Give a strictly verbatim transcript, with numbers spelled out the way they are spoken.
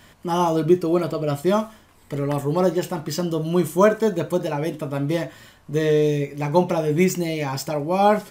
no ha dado el visto bueno a esta operación, pero los rumores ya están pisando muy fuertes después de la venta también de la compra de Disney a Star Wars,